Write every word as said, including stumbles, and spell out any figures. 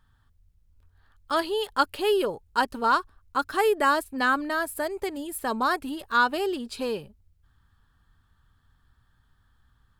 અહીં અખૈયો અથવા અખઈદાસ નામના સંતની સમાધિ આવેલી છે.